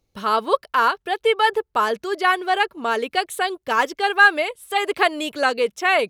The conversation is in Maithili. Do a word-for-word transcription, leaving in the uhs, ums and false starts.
भावुक आ प्रतिबद्ध पालतू जानवरक मालिकक सङ्ग काज करबामे सदिखन नीक लगैत छैक ।